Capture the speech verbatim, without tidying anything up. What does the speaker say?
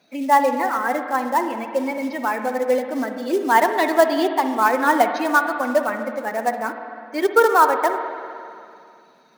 பிரிந்தால் என்ன, ஆறு காய்ந்தால் எனக்கு என்னவென்று வாழ்பவர்களுக்கு மத்தியில் மரம் நடுவதையே தன் வாழ்நாள் லட்சியமாக கொண்டு வாழ்ந்துட்டு வரவர் தான் திருப்பூர் மாவட்டம்